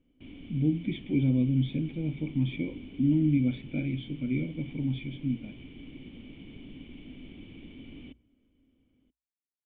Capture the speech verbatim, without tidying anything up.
Buc disposava d'un centre de formació no universitària superior de formació sanitària.